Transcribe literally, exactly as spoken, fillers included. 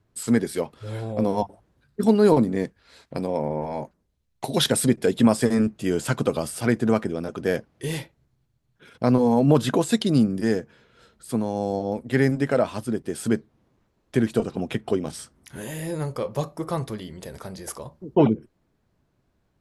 すすめですよ。あおー。の、日本のようにね、あの、ここしか滑ってはいけませんっていう策とかされてるわけではなくて、え、あの、もう自己責任で、その、ゲレンデから外れて滑ってる人とかも結構います。えー、なんかバックカントリーみたいな感じですか？そうです。